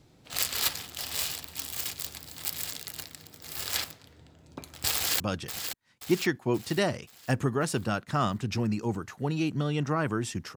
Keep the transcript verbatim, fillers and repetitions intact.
Budget. Get your quote today at Progressive dot com to join the over twenty-eight million drivers who trust